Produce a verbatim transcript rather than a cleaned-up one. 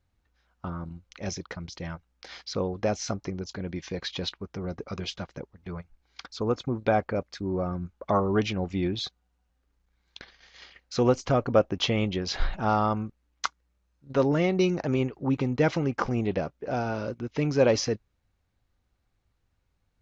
um, as it comes down. So that's something that's going to be fixed just with the other stuff that we're doing. So let's move back up to um, our original views. So let's talk about the changes. Um, the landing, I mean, we can definitely clean it up. Uh, the things that I said